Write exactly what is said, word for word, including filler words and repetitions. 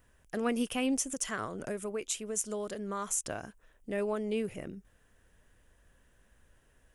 And when he came to the town over which he was lord and master, no one knew him.